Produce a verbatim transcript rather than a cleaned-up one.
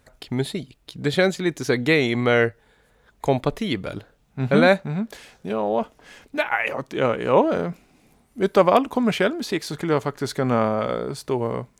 musik. Det känns ju lite så gamer-kompatibel. Mm-hmm, eller? Mm-hmm. Ja, nej, jag, jag, jag, utav all kommersiell musik så skulle jag faktiskt kunna stå